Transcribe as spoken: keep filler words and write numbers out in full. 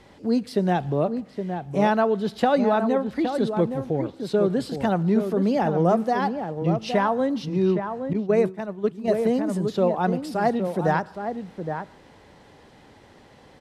weeks in that book. Weeks in that book. And I will just tell you, and I've never preached this book before. This so book this before. is kind of new so for me. I love that. I love new that. challenge, new, challenge, new way of kind of looking at things. Kind of and so I'm excited, so for, I'm excited for that.